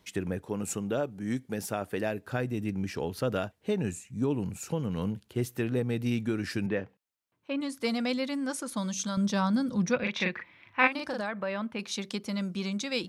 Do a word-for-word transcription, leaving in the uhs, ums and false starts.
Geliştirme konusunda büyük mesafeler kaydedilmiş olsa da henüz yolun sonunun kestirilemediği görüşünde. Henüz denemelerin nasıl sonuçlanacağının ucu açık. Her ne kadar BioNTech şirketinin birinci ve